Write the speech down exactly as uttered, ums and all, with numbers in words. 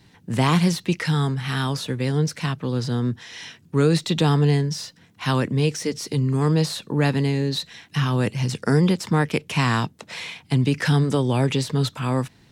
That has become how surveillance capitalism rose to dominance, how it makes its enormous revenues, how it has earned its market cap and become the largest, most powerful